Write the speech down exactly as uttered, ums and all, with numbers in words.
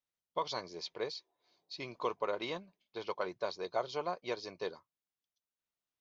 Pocs anys després s'hi incorporarien les localitats de Gàrzola i Argentera.